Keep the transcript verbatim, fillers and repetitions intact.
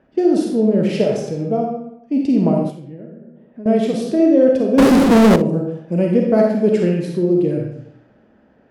He has a school near Shaston, about eighteen miles from here, and I shall stay there till this is all over, and I get back to the training school again.